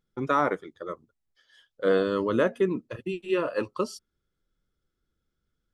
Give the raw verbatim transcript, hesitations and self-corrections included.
أنت عارف الكلام ده. آآ ولكن هي القصة